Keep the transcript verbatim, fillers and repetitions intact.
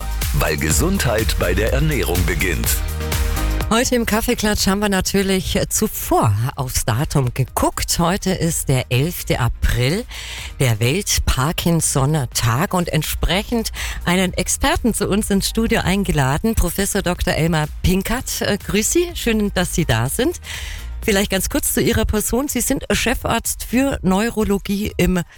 Weil Gesundheit bei der Ernährung beginnt. Heute im Kaffeeklatsch haben wir natürlich zuvor aufs Datum geguckt. Heute ist der elfte April, der Welt-Parkinson-Tag, und entsprechend einen Experten zu uns ins Studio eingeladen, Professor Doktor Elmar Pinkert. Äh, grüß Sie, schön, dass Sie da sind. Vielleicht ganz kurz zu Ihrer Person. Sie sind Chefarzt für Neurologie im